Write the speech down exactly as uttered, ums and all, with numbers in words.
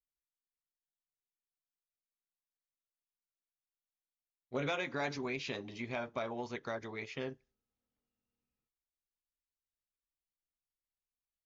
What about at graduation? Did you have Bibles at graduation?